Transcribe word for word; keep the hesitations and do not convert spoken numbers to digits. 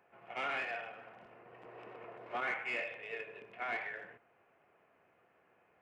My, uh, my guess is that Tiger